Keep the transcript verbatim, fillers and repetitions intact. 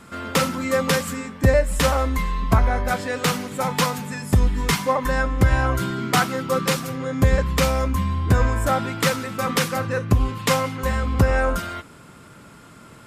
Mwen mwen cite som, pa ka kache l'amour sa fom, si sou tout problème mwen, pa gen kote pou mwen met kom, l'amour sa piquet li fè mwen kate tout problème mwen.